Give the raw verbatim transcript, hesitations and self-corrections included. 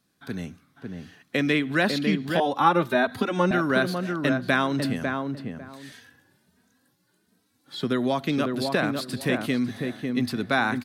happening. And they rescued and they re- Paul out of that, put him under arrest, and, and bound and him. Bound him. So they're walking so up they're the walking steps up to, take him to take him into the back.